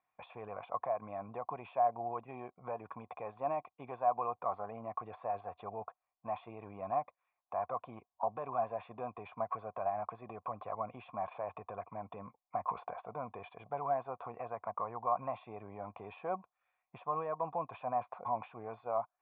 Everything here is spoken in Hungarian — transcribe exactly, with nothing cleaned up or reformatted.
és fél éves akármilyen gyakoriságú, hogy velük mit kezdjenek. Igazából ott az a lényeg, hogy a szerzett jogok ne sérüljenek. Tehát aki a beruházási döntés meghozatalának az időpontjában ismert feltételek mentén meghozta ezt a döntést és beruházott, hogy ezeknek a joga ne sérüljön később, és valójában pontosan ezt hangsúlyozza